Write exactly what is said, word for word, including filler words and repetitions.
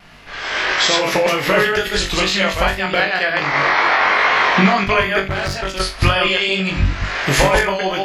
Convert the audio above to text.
So for a very difficult situation of fighting back and non-playing the best, just playing volleyball with